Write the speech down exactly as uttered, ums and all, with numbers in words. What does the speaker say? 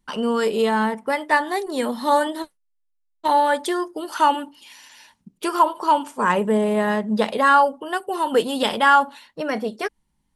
mọi người à, quan tâm nó nhiều hơn thôi, chứ cũng không chứ không không phải về à, vậy đâu, nó cũng không bị như vậy đâu. Nhưng mà thì chắc